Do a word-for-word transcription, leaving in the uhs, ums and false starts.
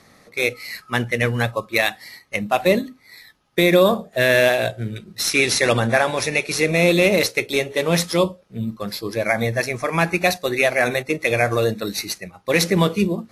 que mantener una copia en papel, pero eh, si se lo mandáramos en X M L, este cliente nuestro, con sus herramientas informáticas, podría realmente integrarlo dentro del sistema. Por este motivo,